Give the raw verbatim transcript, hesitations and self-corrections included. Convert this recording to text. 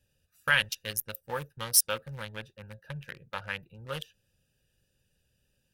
French is the fourth most spoken language in the country, behind English.